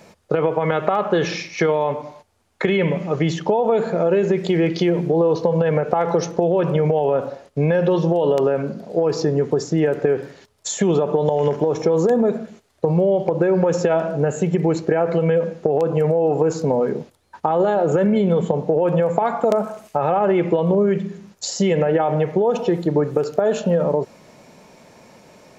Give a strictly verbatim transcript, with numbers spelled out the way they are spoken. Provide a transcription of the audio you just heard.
Треба пам'ятати, що крім військових ризиків, які були основними, також погодні умови не дозволили осінню посіяти всю заплановану площу озимих, тому подивимося, наскільки будуть сприятливими погодні умови весною. Але за мінусом погоднього фактора аграрії планують всі наявні площі, які будуть безпечні,